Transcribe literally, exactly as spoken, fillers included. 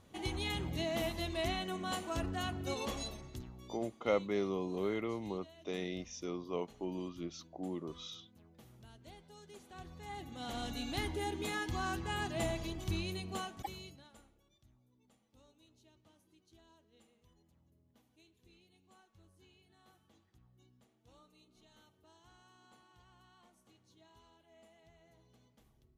Di niente, nemmeno m'ha guardato. Com cabelo loiro, mantém seus óculos escuros. M'ha detto di star ferma, di mettermi a guardare che infine qualcuna comincia a pasticciare, che infine qualcosina comincia a pasticciare.